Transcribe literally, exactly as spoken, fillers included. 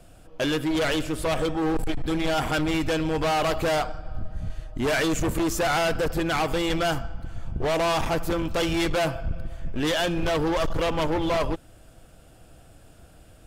الذي يعيش صاحبه في الدنيا حميدا مباركا، يعيش في سعادة عظيمة وراحة طيبة، لأنه أكرمه الله